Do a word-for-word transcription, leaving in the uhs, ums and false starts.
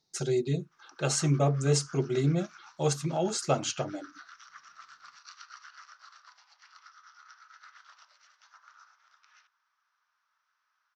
Rede, dass Simbabwes Probleme aus dem Ausland stammen.